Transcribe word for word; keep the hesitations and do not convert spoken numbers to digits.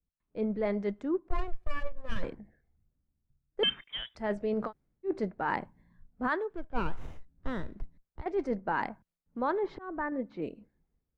in Blender two point five nine. This script has been contributed by Bhanu Prakash and edited by Monisha Banerjee.